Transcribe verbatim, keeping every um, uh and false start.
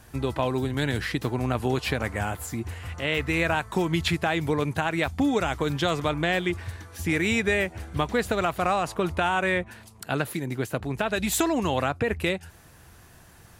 Paolo Guglielmone è uscito con una voce, ragazzi, ed era comicità involontaria pura con Joss Balmelli. Si ride, ma questa ve la farò ascoltare alla fine di questa puntata di solo un'ora, perché